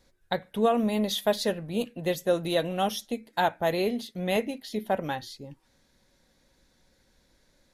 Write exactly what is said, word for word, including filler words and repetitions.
Actualment es fa servir des del diagnòstic a aparells mèdics i farmàcia.